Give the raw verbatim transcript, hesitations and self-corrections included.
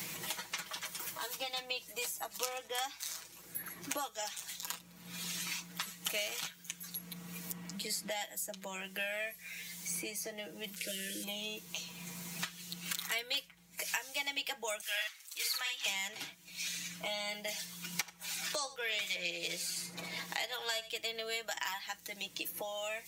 I'm gonna make this a burger. Burger. Okay. Use that as a burger. Season it with garlic. I make. I'm gonna make a burger. Use my hand and burger it is. I don't like it anyway, but I'll have to make it for